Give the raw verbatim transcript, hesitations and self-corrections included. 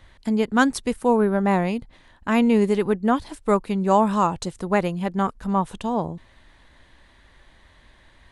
And yet months before we were married, I knew that it would not have broken your heart if the wedding had not come off at all.